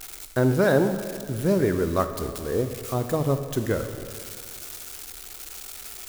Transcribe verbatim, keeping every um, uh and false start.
And then, very reluctantly, I got up to go.